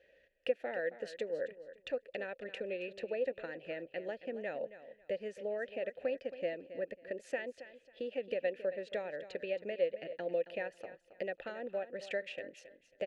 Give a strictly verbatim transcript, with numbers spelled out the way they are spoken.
Giffard, the steward, took an opportunity to wait upon him and let him know that his lord had acquainted him with the consent he had given for his daughter to be admitted at Elmwood Castle, and upon what restrictions, that